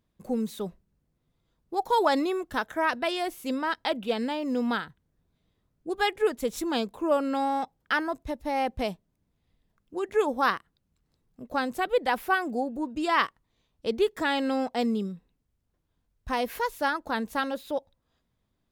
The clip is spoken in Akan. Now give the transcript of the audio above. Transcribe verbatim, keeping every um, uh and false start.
kum so. Wokɔ w'anim kakra bɛyɛ sima aduanan num a, wobɛduru Takyiman kuro no ano pɛpɛɛpɛ. Woduru hɔ a, nkwanta bi da fangoo bu bi a edi kan no anim. Pae fa saa nkwanta no so